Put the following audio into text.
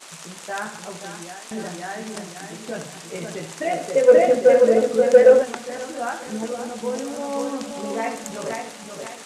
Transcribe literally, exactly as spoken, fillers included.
Está este, por ejemplo, de los cruceros no podemos lograr